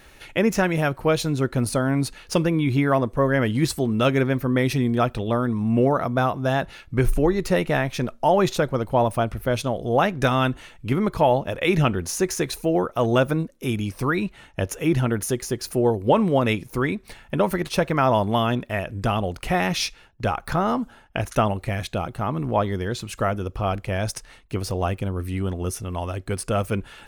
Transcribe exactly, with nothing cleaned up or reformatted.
Anytime you have questions or concerns, something you hear on the program, a useful nugget of information, and you'd like to learn more about that, before you take action, always check with a qualified professional like Don. Give him a call at eight hundred, six six four, one one eight three. That's eight hundred, six six four, one one eight three. And don't forget to check him out online at donald cash dot com. That's donald cash dot com. And while you're there, subscribe to the podcast, give us a like and a review and a listen and all that good stuff. And